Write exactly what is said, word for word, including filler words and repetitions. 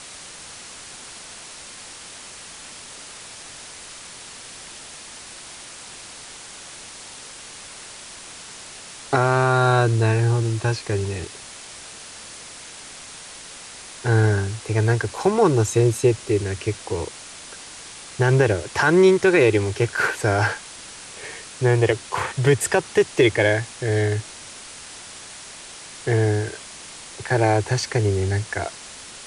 あー、なるほどね。確かにね。うん。てかなんか顧問の先生っていうのは結構、なんだろう、担任とかよりも結構さ、なんだろう、こうぶつかってってるから、うん、うん。から確かにね、なんか、